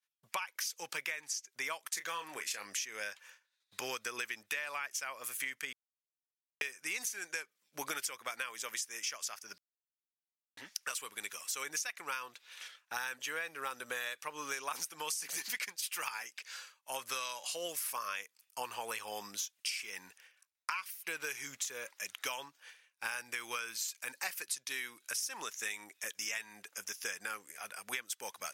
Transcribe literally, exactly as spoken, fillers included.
backs up against the octagon, which I'm sure bored the living daylights out of a few people. The incident that we're going to talk about now is obviously the shots after the... Mm-hmm. That's where we're going to go. So in the second round, um, Germaine de Randamie probably lands the most significant strike of the whole fight on Holly Holm's chin after the hooter had gone, and there was an effort to do a similar thing at the end of the third. Now, I, we haven't spoke about